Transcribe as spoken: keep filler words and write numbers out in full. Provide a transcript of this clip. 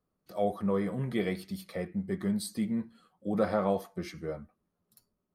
auch neue Ungerechtigkeiten begünstigen oder heraufbeschwören.